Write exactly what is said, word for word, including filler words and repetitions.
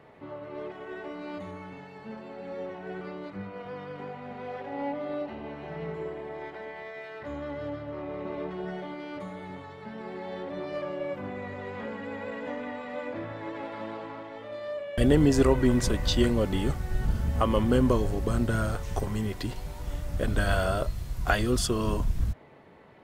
My name is Robins Ochieng Odio. I'm a member of Obanda community, and uh, I also